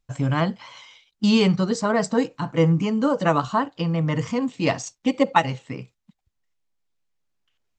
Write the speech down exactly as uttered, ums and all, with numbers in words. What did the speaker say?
nacional. Y entonces ahora estoy aprendiendo a trabajar en emergencias. ¿Qué te parece?